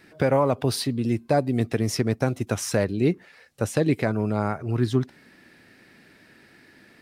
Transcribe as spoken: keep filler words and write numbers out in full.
però la possibilità di mettere insieme tanti tasselli, tasselli che hanno una, un risultato